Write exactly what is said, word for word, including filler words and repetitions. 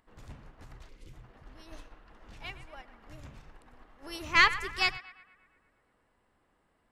We, everyone, we, we have to get